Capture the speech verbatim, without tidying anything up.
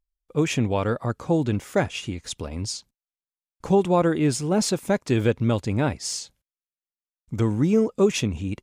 Ocean water are cold and fresh, he explains. Cold water is less effective at melting ice. The real ocean heat